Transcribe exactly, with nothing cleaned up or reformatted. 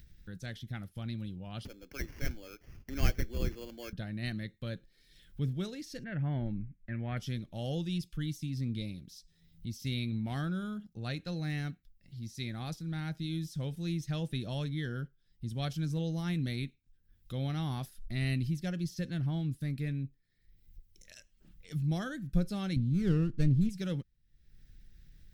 It's actually kind of funny when you watch them. They're pretty similar. You know, I think Willie's a little more dynamic, but with Willie sitting at home and watching all these preseason games, he's seeing Marner light the lamp. He's seeing Austin Matthews. Hopefully he's healthy all year. He's watching his little line mate going off, and he's got to be sitting at home thinking, if Marner puts on a year, then he's going to